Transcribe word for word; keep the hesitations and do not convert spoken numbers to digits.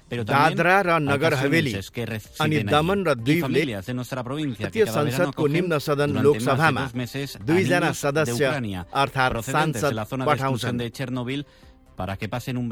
दादरा र नगर हवेली अनि दमन र दीवले भारतीय संसदको निम्न सदन लोकसभामा दुईजना सदस्य अर्थात् सांसद पठाउँछन्।